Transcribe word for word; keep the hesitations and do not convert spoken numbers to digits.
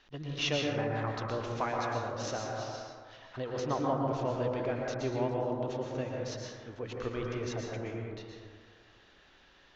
Then he showed the men how to build fires for themselves, and it was not long before they began to do all the wonderful things of which Prometheus had dreamed.